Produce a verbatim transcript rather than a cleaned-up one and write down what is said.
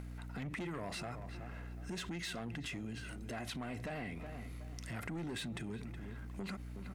I'm Peter Alsop. This week's song to choose is That's My Thang. After we listen to it, we'll talk.